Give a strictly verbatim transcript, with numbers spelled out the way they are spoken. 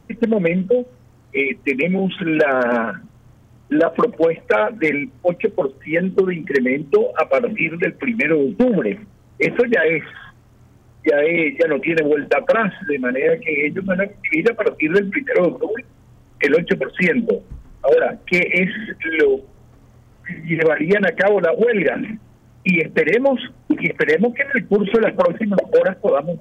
En este momento eh, tenemos la, la propuesta del ocho por ciento de incremento a partir del primero de octubre. Eso ya es, ya es, ya no tiene vuelta atrás, de manera que ellos van a adquirir a partir del primero de octubre el ocho por ciento. Ahora, ¿qué es lo que llevarían a cabo la huelga? Y esperemos, y esperemos que en el curso de las próximas horas podamos